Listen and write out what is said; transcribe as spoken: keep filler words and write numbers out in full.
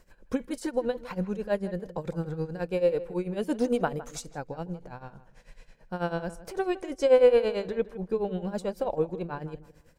불빛을 보면 달무리가 지는 듯 어른어른하게 보이면서 눈이 많이 부시다고 합니다. 아, 스테로이드제를 복용하셔서 얼굴이 많이